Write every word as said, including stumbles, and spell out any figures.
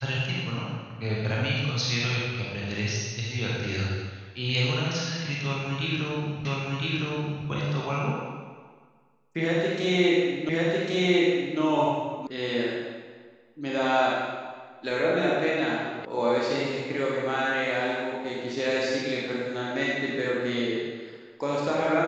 Para el tiempo, ¿no? Porque para mí considero que aprender es, es divertido. ¿Y alguna vez has escrito algún libro, algún libro, un cuento o algo? Fíjate que no, eh, me da, la verdad me da pena, o a veces le escribo a mi madre algo que quisiera decirle personalmente, pero que cuando estás hablando